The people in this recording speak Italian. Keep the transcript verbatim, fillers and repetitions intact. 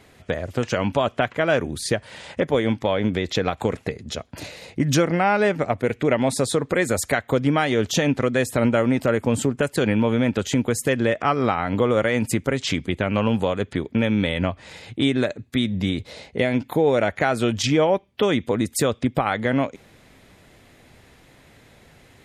cioè un po' attacca la Russia e poi un po' invece la corteggia. Il Giornale, apertura mossa sorpresa, scacco Di Maio, il centro-destra andrà unito alle consultazioni, il Movimento cinque Stelle all'angolo, Renzi precipita, non vuole più nemmeno il P D. E ancora caso G otto, i poliziotti pagano.